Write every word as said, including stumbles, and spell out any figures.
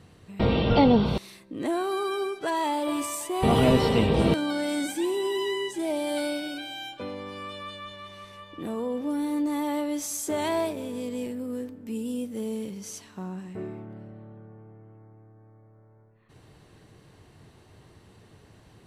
Ano? Okay, stay. No one ever said it would be this hard.